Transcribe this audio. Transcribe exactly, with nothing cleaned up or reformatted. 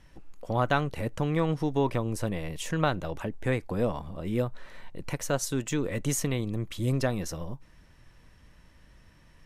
공화당 대통령 후보 경선에 출마한다고 발표했고요. 이어 텍사스주 에디슨에 있는 비행장에서